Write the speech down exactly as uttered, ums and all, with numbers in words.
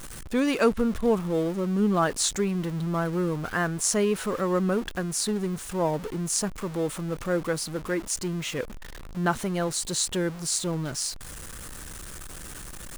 Through the open porthole the moonlight streamed into my room, and, save for a remote and soothing throb inseparable from the progress of a great steamship, nothing else disturbed the stillness.